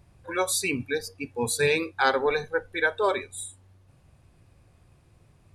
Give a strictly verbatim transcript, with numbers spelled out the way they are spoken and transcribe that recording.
Simples y poseen árboles respiratorios.